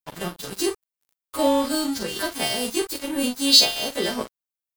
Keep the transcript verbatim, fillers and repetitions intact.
cộng đồng tổ chức. Cô Hương Thủy có thể giúp cho Khánh Huy chia sẻ về lễ hội